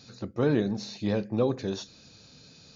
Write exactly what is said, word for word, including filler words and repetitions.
The brilliance he had noticed